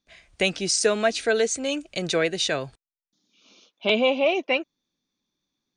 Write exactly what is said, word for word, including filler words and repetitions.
Thank you so much for listening. Enjoy the show. Hey, hey, hey. Thank